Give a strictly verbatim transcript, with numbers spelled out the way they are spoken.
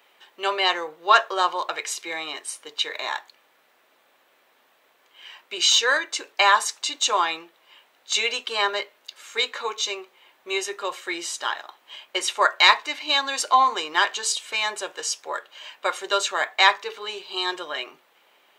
no matter what level of experience that you're at. Be sure to ask to join Judy Gamet Free Coaching Musical Freestyle. It's for active handlers only, not just fans of the sport, but for those who are actively handling